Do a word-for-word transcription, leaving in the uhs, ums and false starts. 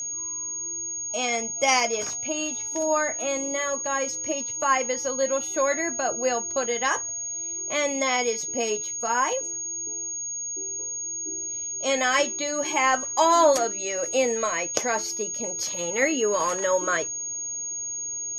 And that is page four. And now, guys, page five is a little shorter, but we'll put it up. And that is page five. And I do have all of you in my trusty container. You all know my